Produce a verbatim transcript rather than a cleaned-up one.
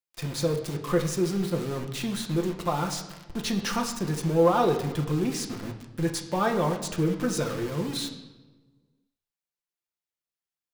himself to the criticisms of an obtuse middle class which entrusted its morality to policemen and its fine arts to impresarios?